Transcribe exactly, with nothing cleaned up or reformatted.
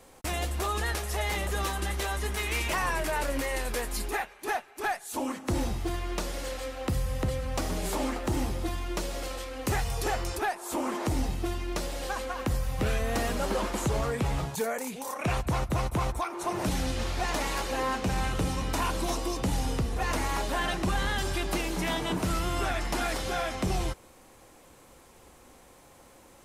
하나를 내뱉지 퇴퇴퇴 소리꾸 소리꾸 퇴퇴퇴 소리꾸 Man I'm not sorry I'm dirty 바람과 함께 등장한